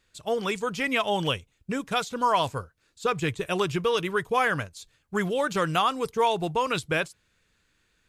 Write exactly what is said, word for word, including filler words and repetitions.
Only Virginia only. New customer offer. Subject to eligibility requirements. Rewards are non-withdrawable bonus bets.